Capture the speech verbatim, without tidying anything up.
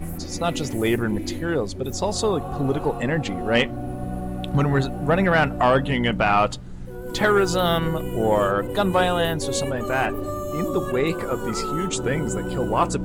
it's not just labor and materials, but it's also like political energy, right? When we're running around arguing about terrorism or gun violence or something like that, in the wake of these huge things that kill lots of